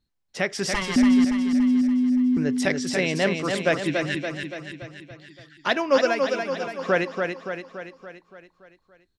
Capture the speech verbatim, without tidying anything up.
Texas, Texas, Texas, from the Texas A and M perspective, I don't know that I give credit, credit, credit, credit, credit, credit, credit, credit.